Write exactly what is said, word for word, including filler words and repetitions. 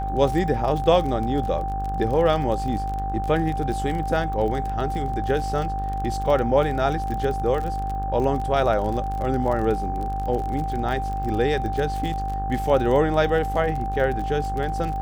Was Lee the house dog, not new dog? The whole ram was his. He plunged into the swimming tank or went hunting with the judge's sons. He scored a mole in Alice, the judge's daughters, or long twilight on early morning resin. On winter nights, he lay at the judge's feet. Before the roaring library fire, he carried the judge's grandson